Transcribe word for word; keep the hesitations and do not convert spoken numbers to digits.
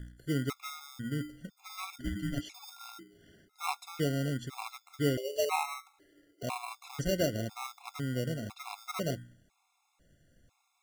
경우는 사다가 한 거는 아니라